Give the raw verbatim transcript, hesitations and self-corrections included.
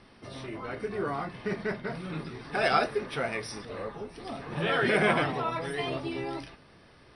Cheap. I could be wrong. Hey, I think Trihex is adorable. Come on. Very adorable. Thank you.